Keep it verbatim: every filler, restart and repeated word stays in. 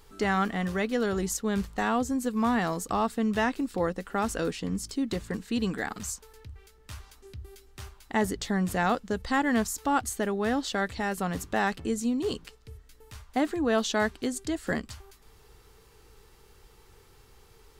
down and regularly swim thousands of miles, often back and forth across oceans to different feeding grounds. As it turns out, the pattern of spots that a whale shark has on its back is unique. Every whale shark is different.